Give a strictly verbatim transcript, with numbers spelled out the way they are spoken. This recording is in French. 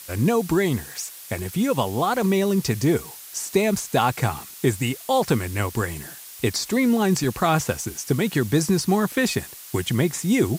The no-brainers. And if you have a lot of mailing to do, Stamps dot com is the ultimate no-brainer. It streamlines your processes to make your business more efficient, which makes you